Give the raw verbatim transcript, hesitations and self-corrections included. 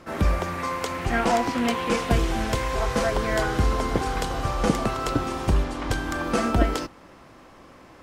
And also make sure you place them in this block right here.